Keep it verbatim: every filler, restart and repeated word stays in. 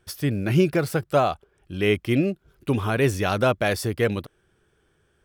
نہیں کر سکتا لیکن تمہارے زیادہ پیسے کے مطابق